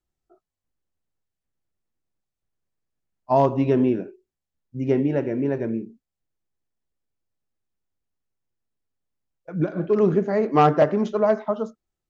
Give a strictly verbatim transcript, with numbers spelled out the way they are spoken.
اه دي جميله، دي جميله جميله جميله. لا بتقول له رغيف عيش، ما انت اكيد مش تقول له عايز حشص.